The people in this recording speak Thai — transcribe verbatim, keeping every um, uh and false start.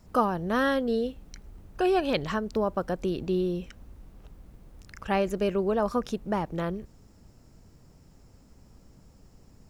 ก่อนหน้านี้ก็ยังเห็นทำตัวปกติดีใครจะไปรู้แล้วเขาคิดแบบนั้น